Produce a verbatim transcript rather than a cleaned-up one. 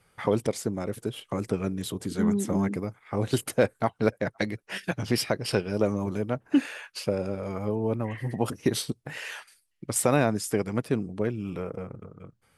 حاولت ارسم ما عرفتش، حاولت اغني صوتي زي ما انت سامع امم. كده، حاولت اعمل اي حاجه، مفيش حاجه شغاله مولانا. فهو انا والموبايل. بس انا يعني استخداماتي للموبايل